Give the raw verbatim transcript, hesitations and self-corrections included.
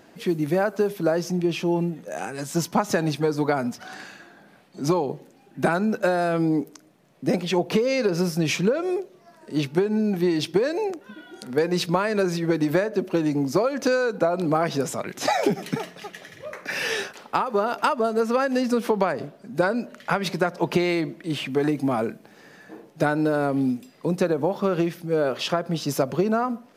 Für die Werte, vielleicht sind wir schon, ja, das, das passt ja nicht mehr so ganz. So, dann ähm, denke ich, okay, das ist nicht schlimm, ich bin, wie ich bin. Wenn ich meine, dass ich über die Werte predigen sollte, dann mache ich das halt. aber, aber das war nicht so vorbei. Dann habe ich gedacht, okay, ich überlege mal. Dann ähm, unter der Woche rief, äh, schreibt mich die Sabrina